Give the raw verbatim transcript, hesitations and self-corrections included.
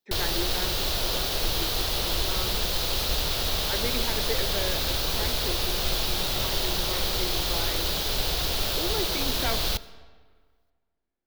to rally around each other and keep each other around. I really had a bit of a, a crisis in thinking, am I doing the right thing by almost being self